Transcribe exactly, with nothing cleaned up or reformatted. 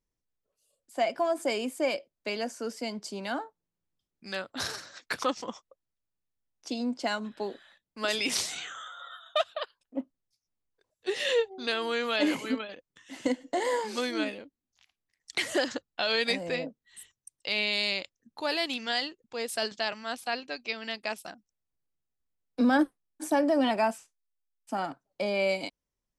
¿Sabes cómo se dice pelo sucio en chino? No. ¿Cómo? Chin champú. Malísimo. No, muy malo, muy malo. Muy malo. A ver, este. Eh, Eh, ¿cuál animal puede saltar más alto que una casa? más alto que una casa. Eh,